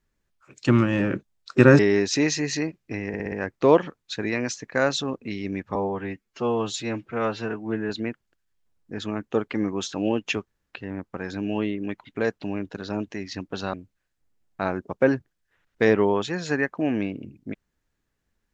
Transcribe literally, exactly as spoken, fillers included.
que me quiera decir. Eh, sí, sí, sí, eh, actor sería en este caso y mi favorito siempre va a ser Will Smith. Es un actor que me gusta mucho, que me parece muy, muy completo, muy interesante y siempre sabe al papel. Pero sí, ese sería como mi,